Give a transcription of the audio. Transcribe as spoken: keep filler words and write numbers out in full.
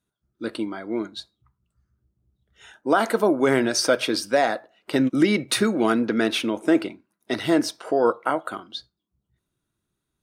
licking my wounds. Lack of awareness such as that can lead to one-dimensional thinking, and hence poor outcomes.